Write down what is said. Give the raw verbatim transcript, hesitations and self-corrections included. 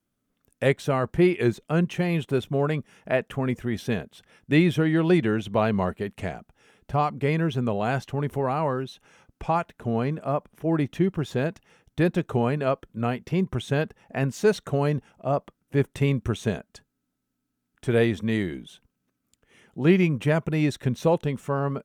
X R P is unchanged this morning at twenty-three cents. These are your leaders by market cap. Top gainers in the last twenty-four hours. Potcoin up forty-two percent, DentaCoin up nineteen percent, and Syscoin up fifteen percent. Today's news. Leading Japanese consulting firm